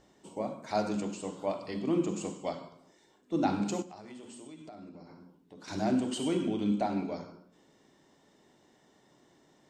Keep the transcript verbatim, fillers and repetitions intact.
가드 족속과 에브론 족속과 또 남쪽 아위 족속의 땅과 또 가나안 족속의 모든 땅과